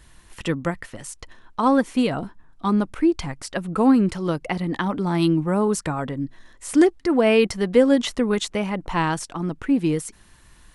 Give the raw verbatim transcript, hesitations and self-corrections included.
After breakfast, Alethea, on the pretext of going to look at an outlying rose garden, slipped away to the village through which they had passed on the previous